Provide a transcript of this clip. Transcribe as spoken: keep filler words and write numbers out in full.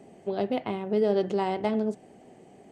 Mọi người biết, à, bây giờ là là đang